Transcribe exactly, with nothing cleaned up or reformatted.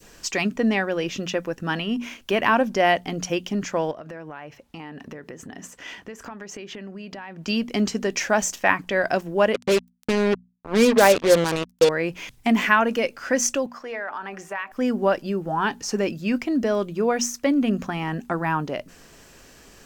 strengthen their relationship with money, get out of debt, and take control of their life and their business. This conversation, we dive deep into the trust factor of what it takes to rewrite your money story and how to get crystal clear on exactly what you want so that you can build your spending plan around it.